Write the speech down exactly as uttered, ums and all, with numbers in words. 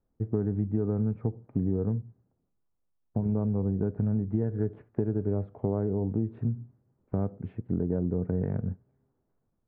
Böyle videolarını çok biliyorum. Ondan dolayı zaten hani diğer rakipleri de biraz kolay olduğu için rahat bir şekilde geldi oraya yani.